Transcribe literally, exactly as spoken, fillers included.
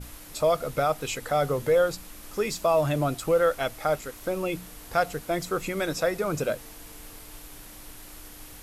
talk about the Chicago Bears, please follow him on Twitter at Patrick Finley. Patrick, thanks for a few minutes. How you doing today?